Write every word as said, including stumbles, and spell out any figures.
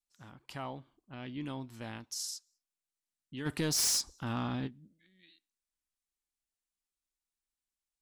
uh, Cal, uh, you know that Yurkus uh,